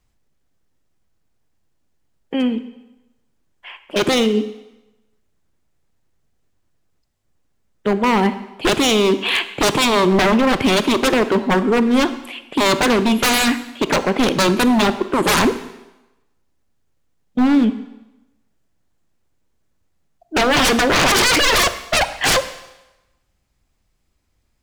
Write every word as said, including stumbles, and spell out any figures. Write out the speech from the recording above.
Ừ. Thế thì đúng rồi. Thế thì thế thì nếu như mà thế thì bắt đầu từ Hồ Gươm nhá. Thì bắt đầu đi ra thì cậu có thể đến Văn Miếu Quốc Tử Giám. Ừ, đúng rồi, đúng rồi.